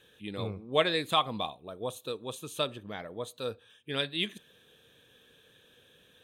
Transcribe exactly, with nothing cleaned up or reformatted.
You know, mm. what are they talking about? Like, what's the what's the subject matter? What's the, you know, you can